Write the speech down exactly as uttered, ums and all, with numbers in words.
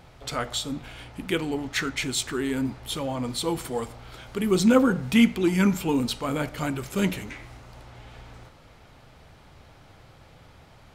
texts, and he'd get a little church history and so on and so forth. But he was never deeply influenced by that kind of thinking.